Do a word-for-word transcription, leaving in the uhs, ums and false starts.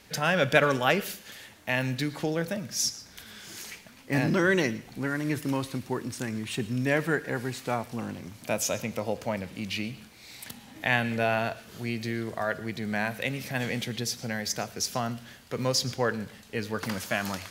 time, a better life, and do cooler things. And, and learning. Learning is the most important thing. You should never, ever stop learning. That's, I think, the whole point of E G. And uh, we do art, we do math. Any kind of interdisciplinary stuff is fun, but most important is working with family.